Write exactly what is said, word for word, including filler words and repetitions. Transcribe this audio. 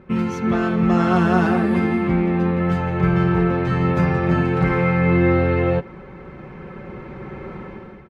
ease my mind.